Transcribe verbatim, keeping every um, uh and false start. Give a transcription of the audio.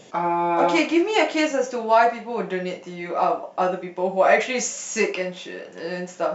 Uh, okay, give me a case as to why people would donate to you out of other people who are actually sick and shit and stuff.